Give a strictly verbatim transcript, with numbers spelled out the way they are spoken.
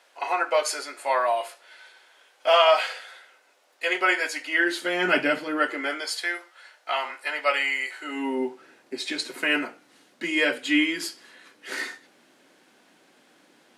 A hundred bucks isn't far off. Uh, anybody that's a Gears fan, I definitely recommend this to. Um, anybody who is just a fan of B F Gs,